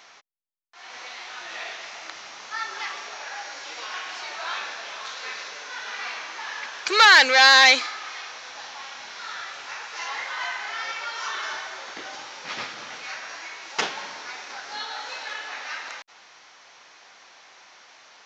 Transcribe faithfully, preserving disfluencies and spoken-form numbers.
Come on, Rye.